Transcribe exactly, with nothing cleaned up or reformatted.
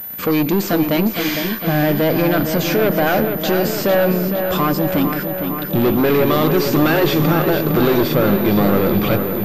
Before you do something uh, that you're not so sure about, just um, pause and think. Ludmila Yamalvis, the managing partner at the legal firm Yamalova and Plett.